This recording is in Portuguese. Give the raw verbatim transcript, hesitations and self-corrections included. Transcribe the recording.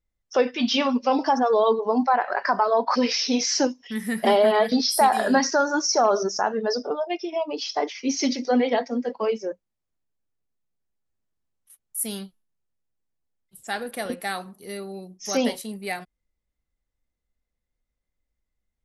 foi pedir, vamos casar logo, vamos parar, acabar logo com isso. É, a gente tá, nós Sim. estamos ansiosos, sabe? Mas o problema é que realmente tá difícil de planejar tanta coisa. Sim. Sabe o que é legal? Eu vou até Sim, te enviar